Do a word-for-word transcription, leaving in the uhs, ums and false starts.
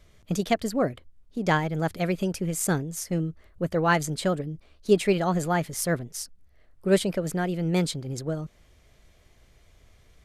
And he kept his word. He died and left everything to his sons, whom, with their wives and children, he had treated all his life as servants. Grushenka was not even mentioned in his will.